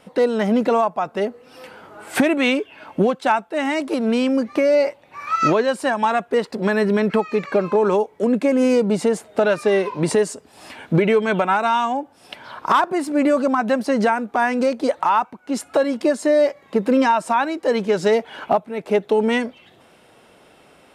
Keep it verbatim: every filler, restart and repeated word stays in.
तेल नहीं निकलवा पाते, फिर भी वो चाहते हैं कि नीम के वजह से हमारा पेस्ट मैनेजमेंट हो, कीट कंट्रोल हो, उनके लिए विशेष तरह से विशेष वीडियो में बना रहा हूँ। आप इस वीडियो के माध्यम से जान पाएंगे कि आप किस तरीके से, कितनी आसानी तरीके से अपने खेतों में